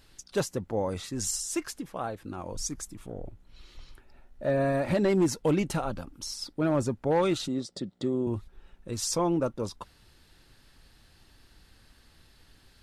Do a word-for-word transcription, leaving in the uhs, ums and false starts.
just a boy. She's sixty-five now, or sixty-four. Uh, her name is Olita Adams. When I was a boy, she used to do a song that was